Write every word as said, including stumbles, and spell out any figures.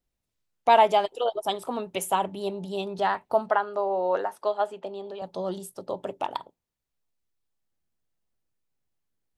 para ya dentro de dos años como empezar bien, bien, ya comprando las cosas y teniendo ya todo listo, todo preparado.